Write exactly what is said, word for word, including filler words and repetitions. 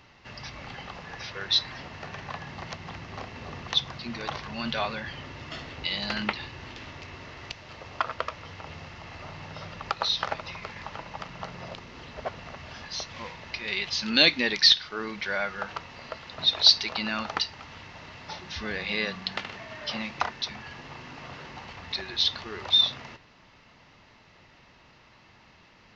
First, it's working good for one dollar, and this right here. This, okay, it's a magnetic screwdriver, so it's sticking out for the head, connected to to the screws.